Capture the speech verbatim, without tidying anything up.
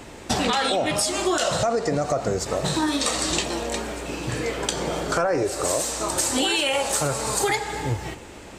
あ、いっちごよ。食べてなかったですか？はい。辛いですか？いいえ。これ？